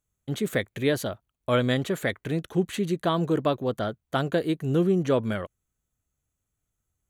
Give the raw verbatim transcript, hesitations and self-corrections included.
तांची फॅक्टरी आसा, अळम्यांच्या फॅक्टरींत खुबशीं जीं काम करपाक वतात, तांकां एक नवीन जॉब मेळ्ळो.